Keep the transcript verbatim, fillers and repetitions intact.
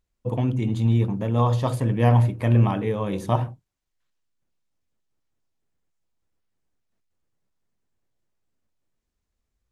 برومبت انجينير ده اللي هو الشخص اللي بيعرف يتكلم مع الاي اي، صح؟